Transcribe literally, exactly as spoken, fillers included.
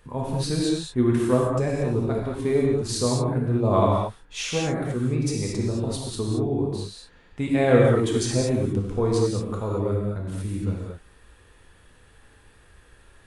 Officers, who would front death on the battlefield with the song and the laugh, shrank from meeting it in the hospital wards, the air of which was heavy with the poison of cholera and fever.